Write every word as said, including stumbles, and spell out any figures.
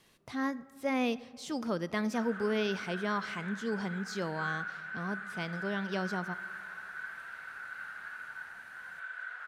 他在漱口的当下会不会还需要含住很久啊，然后才能够让药效发？